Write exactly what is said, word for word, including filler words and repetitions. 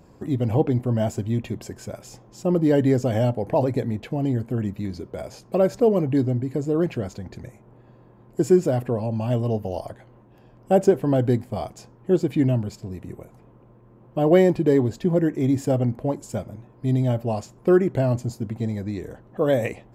or even hoping for massive YouTube success. Some of the ideas I have will probably get me twenty or thirty views at best, but I still want to do them because they're interesting to me. This is, after all, my little vlog. That's it for my big thoughts. Here's a few numbers to leave you with. My weigh-in today was two hundred eighty-seven point seven, meaning I've lost thirty pounds since the beginning of the year. Hooray!